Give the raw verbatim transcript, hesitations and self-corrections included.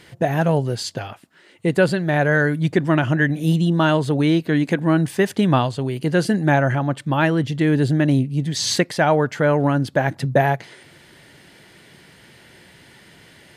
battle this stuff. It doesn't matter. You could run one hundred eighty miles a week, or you could run fifty miles a week. It doesn't matter how much mileage you do. It doesn't many. You do six hour trail runs back to back.